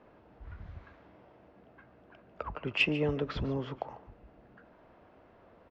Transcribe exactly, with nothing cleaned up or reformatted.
включи яндекс музыку